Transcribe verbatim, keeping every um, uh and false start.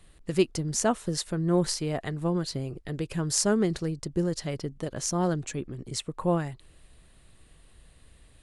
The victim suffers from nausea and vomiting and becomes so mentally debilitated that asylum treatment is required.